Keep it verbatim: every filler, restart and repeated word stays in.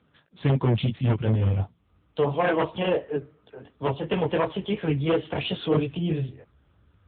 syn končícího premiéra. Tohle je vlastně, vlastně ty motivace těch lidí je strašně složitý